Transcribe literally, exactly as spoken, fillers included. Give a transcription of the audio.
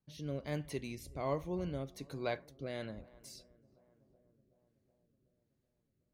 dimensional entities powerful enough to collect planets.